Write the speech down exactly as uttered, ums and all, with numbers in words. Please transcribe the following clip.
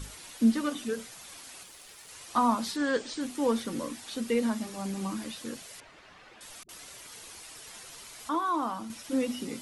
你这个是啊，是是做什么？是 data 相关的吗？还是啊，新媒体？